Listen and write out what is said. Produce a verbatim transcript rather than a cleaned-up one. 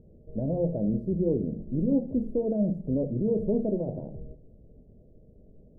長岡西病院医療福祉相談室の医療ソーシャルワーカー、